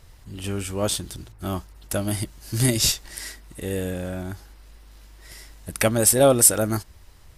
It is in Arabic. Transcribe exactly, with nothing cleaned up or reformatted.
جورج واشنطن. اه تمام ماشي. آه، هتكمل اسئله ولا اسال انا؟